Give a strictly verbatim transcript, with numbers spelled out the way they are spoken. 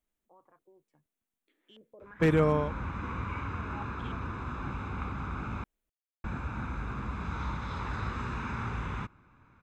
otra cucha. Y por más Pero...